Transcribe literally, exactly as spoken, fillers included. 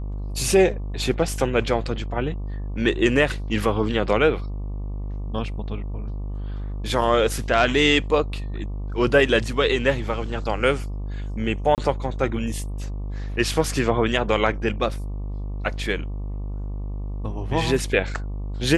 Tu sais, je sais pas si t'en as déjà entendu parler, mais Ener, il va revenir dans l'œuvre. Non, j'ai pas entendu parler. Genre, euh, c'était à l'époque. et Oda, il a dit, ouais, Ener, il va revenir dans l'œuvre, mais pas en tant qu'antagoniste. Et je pense qu'il va revenir dans l'arc d'Elbaf actuel. On va voir, hein. J'espère.